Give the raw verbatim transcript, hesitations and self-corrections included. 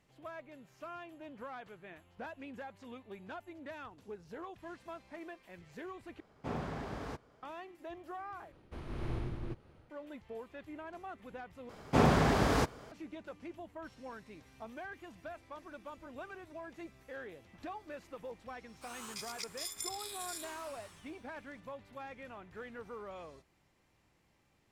Volkswagen Sign Then Drive event. That means absolutely nothing down with zero first month payment and zero security. Sign Then Drive. For only four fifty-nine a month with absolute. You get the People First warranty, America's best bumper-to-bumper limited warranty, period. Don't miss the Volkswagen Sign Then Drive event going on now at D. Patrick Volkswagen on Green River Road.